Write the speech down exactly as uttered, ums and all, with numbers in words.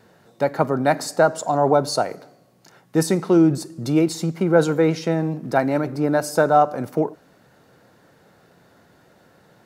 that cover next steps on our website. This includes D H C P reservation, dynamic D N S setup, and for